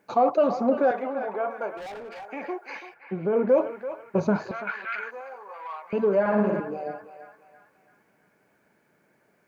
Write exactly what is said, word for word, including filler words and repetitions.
خالطة وسموكة هجيبه مجمد يعني البرجر بسخن. حلو يعني ال-